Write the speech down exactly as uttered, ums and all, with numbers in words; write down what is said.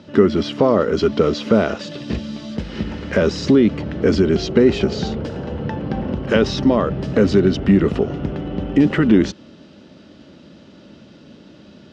goes as far as it does fast, as sleek as it is spacious, as smart as it is beautiful. Introduced